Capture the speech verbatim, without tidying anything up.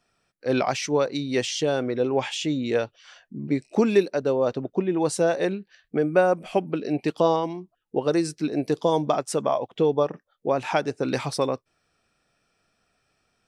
العشوائية الشاملة الوحشية بكل الأدوات وبكل الوسائل من باب حب الانتقام وغريزة الانتقام بعد سبعة أكتوبر والحادثة اللي حصلت.